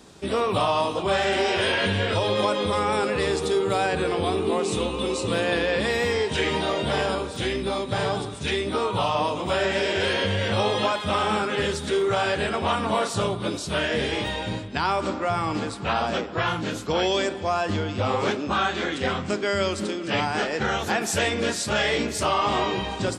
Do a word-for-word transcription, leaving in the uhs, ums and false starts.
All the way, oh, what fun it is to ride in a one-horse open sleigh. Jingle bells, jingle bells, jingle all the way. Oh, what fun it is to ride in a one-horse open sleigh. Now the ground is white. The ground is Go white. it while you're young. Go it while you're young. Take the girls tonight the girls and sing this sleighing song. Just